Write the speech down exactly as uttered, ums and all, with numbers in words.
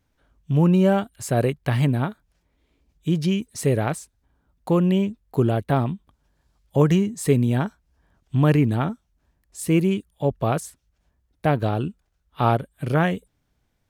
ᱢᱩᱱᱭᱟᱹ ᱥᱟᱨᱮᱡ ᱛᱟᱦᱮᱸᱱᱟ Aegiceras, corniculatum, ᱚᱰᱤᱥᱮᱱᱤᱭᱟ marina, ᱥᱮᱨᱤᱳᱯᱟᱥ, tagal ᱟᱨ ᱨᱟᱭ